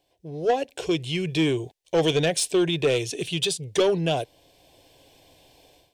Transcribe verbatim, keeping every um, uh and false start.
What could you do over the next thirty days if you just go nuts?